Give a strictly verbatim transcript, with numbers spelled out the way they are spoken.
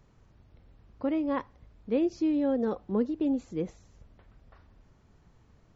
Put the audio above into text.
これが練習用の模擬ベニスです。